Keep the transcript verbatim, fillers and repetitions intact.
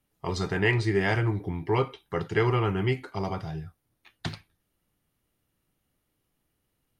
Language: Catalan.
Els atenencs idearen un complot per treure l'enemic a la batalla.